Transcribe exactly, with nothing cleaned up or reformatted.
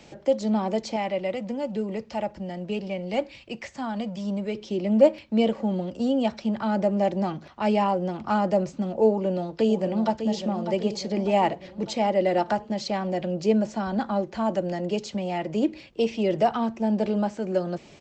Hatta cınada çäreleri diňe döwlet tarapyndan bellenlen iki sany dini wekiliň we merhumyň iň ýakyn adamlarynyň, aýalynyň, adamsynyň, oglunyň, gyýdynyň gatnaşmagynda geçirilýär. Bu çärelere gatnaşanlaryň jemi sany alty adamdan geçmeýär diýip efirde atlandyrylmasyzlygyny